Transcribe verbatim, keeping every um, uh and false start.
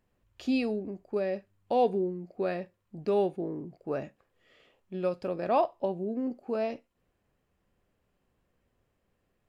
chiunque, ovunque, dovunque. Lo troverò ovunque.